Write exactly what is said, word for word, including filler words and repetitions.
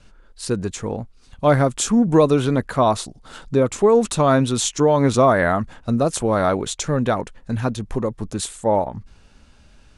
said the Troll. "I have two brothers in a castle. They are twelve times as strong as I am, and that's why I was turned out and had to put up with this farm."